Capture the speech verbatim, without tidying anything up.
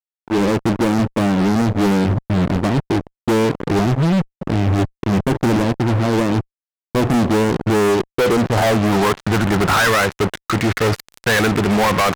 We are also joined by one of your uh, advisors, Joe Langham, and he's an executive advisor for High-Rise. Welcome, Joe. We'll get into how you work specifically with High-Rise, but could you first say a little bit more about